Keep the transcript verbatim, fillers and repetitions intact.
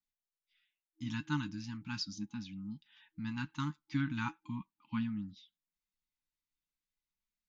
Il atteint la deuxième place aux États-Unis, mais n'atteint que la au Royaume-Uni.